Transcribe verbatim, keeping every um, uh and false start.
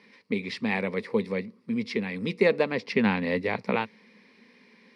mégis merre, vagy hogy, vagy mit csináljunk. Mit érdemes csinálni egyáltalán?